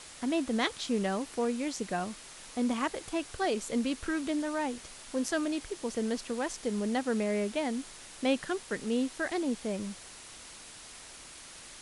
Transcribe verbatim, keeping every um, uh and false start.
I made the match, you know, four years ago, and to have it take place and be proved in the right, when so many people said Mister Weston would never marry again, may comfort me for anything."